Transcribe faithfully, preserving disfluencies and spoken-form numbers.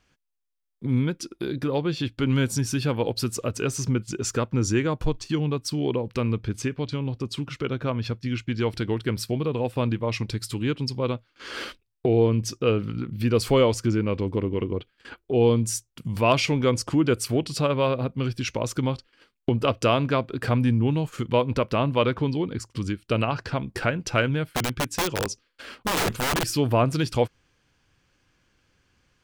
mit, äh, glaube ich. Ich bin mir jetzt nicht sicher, ob es jetzt als erstes mit, es gab eine Sega-Portierung dazu oder ob dann eine P C-Portierung noch dazu später kam. Ich habe die gespielt, die auf der Gold Games zwei mit da drauf waren, die war schon texturiert und so weiter. Und äh, wie das vorher ausgesehen hat, oh Gott, oh Gott, oh Gott. Und war schon ganz cool. Der zweite Teil war, hat mir richtig Spaß gemacht. Und ab dann gab, kam die nur noch für, war, und ab dann war der Konsolen-exklusiv. Danach kam kein Teil mehr für den P C raus. Und obwohl ich so wahnsinnig drauf